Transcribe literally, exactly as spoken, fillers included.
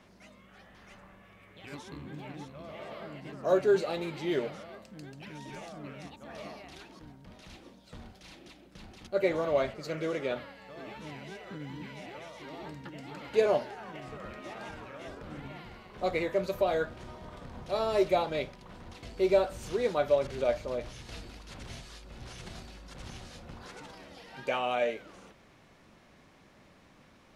Archers, I need you. Okay, run away. He's gonna do it again. Get him. Okay, here comes the fire. Ah, he got me. He got three of my villagers, actually. Die.